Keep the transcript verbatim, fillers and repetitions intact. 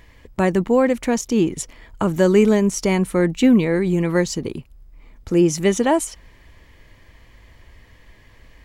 by the Board of Trustees of the Leland Stanford Junior University. Please visit us